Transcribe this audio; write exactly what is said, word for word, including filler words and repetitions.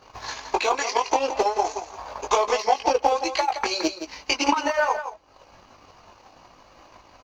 Porque eu me junto com o povo. Eu me junto com o povo de Capim. E de maneira